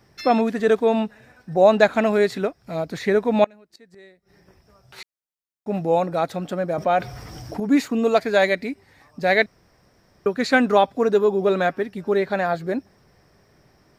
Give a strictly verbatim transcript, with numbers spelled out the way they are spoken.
পুষ্পা মুভিতে যেরকম বন দেখানো হয়েছিল তো সেরকম মনে হচ্ছে যে এরকম বন গা ছমছমে ব্যাপার, খুবই সুন্দর লাগছে জায়গাটি। জায়গার লোকেশন ড্রপ করে দেবো গুগল ম্যাপের, কী করে এখানে আসবেন।